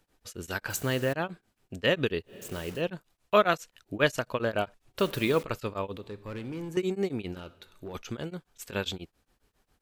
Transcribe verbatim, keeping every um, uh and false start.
Zacka Snydera, Debry Snyder oraz Wesa Collera. To trio pracowało do tej pory między innymi nad Watchmen, Strażnicy